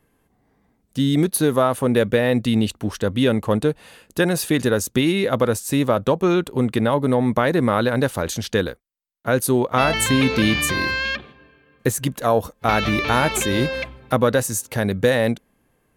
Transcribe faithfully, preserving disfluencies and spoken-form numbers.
Die Mütze war von der Band, die nicht buchstabieren konnte, denn es fehlte das B, aber das C war doppelt und genau genommen beide Male an der falschen Stelle. Also A C D C. Es gibt auch A D A C, aber das ist keine Band